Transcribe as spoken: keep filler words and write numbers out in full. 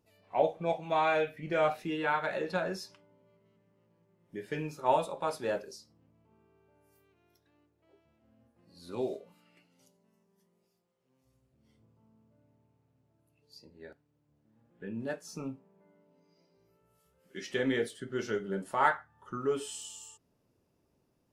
auch nochmal wieder vier Jahre älter ist. Wir finden es raus, ob er es wert ist. So. Ein bisschen hier benetzen. Ich stelle mir jetzt typische Glenfarclas